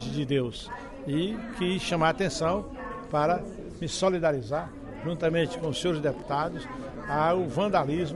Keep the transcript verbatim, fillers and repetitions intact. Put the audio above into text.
de Deus. E quis chamar a atenção para me solidarizar, juntamente com os senhores deputados, ao vandalismo